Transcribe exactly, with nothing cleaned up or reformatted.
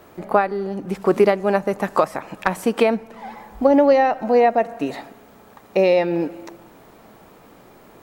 el cual discutir algunas de estas cosas. Así que, bueno, voy a, voy a partir. Eh,